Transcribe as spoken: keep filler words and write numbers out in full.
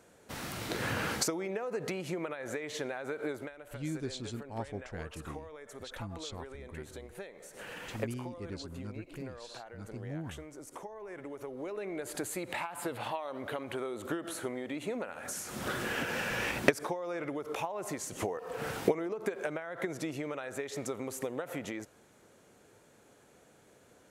So we know that dehumanization, as it is manifested in different brain networks, correlates with a couple of really interesting things. It's correlated with unique neural patterns and reactions. It's correlated with a willingness to see passive harm come to those groups whom you dehumanize. It's correlated with policy support. When we looked at Americans' dehumanizations of Muslim refugees,